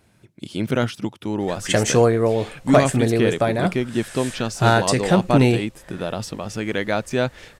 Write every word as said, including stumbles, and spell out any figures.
ich infraštruktúru a systém. Sure v Juhoafrickej republike, kde v tom čase vládol apartheid, teda rasová segregácia,